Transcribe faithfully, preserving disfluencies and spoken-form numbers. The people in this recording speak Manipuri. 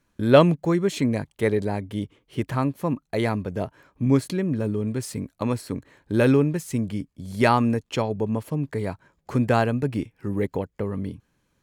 ꯂꯝꯀꯣꯏꯕꯁꯤꯡꯅ ꯀꯦꯔꯂꯥꯒꯤ ꯍꯤꯊꯥꯡꯐꯝ ꯑꯌꯥꯝꯕꯗ ꯃꯨꯁꯂꯤꯝ ꯂꯂꯣꯟꯕꯁꯤꯡ ꯑꯃꯁꯨꯡ ꯂꯂꯣꯟꯕꯁꯤꯡꯒꯤ ꯌꯥꯝꯅ ꯆꯥꯎꯕ ꯃꯐꯝ ꯀꯌꯥ ꯈꯨꯟꯗꯥꯔꯝꯕꯒꯤ ꯔꯦꯀꯣꯔꯗ ꯇꯧꯔꯝꯃꯤ꯫